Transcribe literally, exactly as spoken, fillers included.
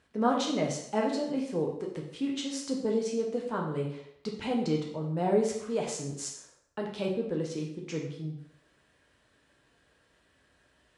The Marchioness evidently thought that the future stability of the family depended on Mary's quiescence and capability for drinking.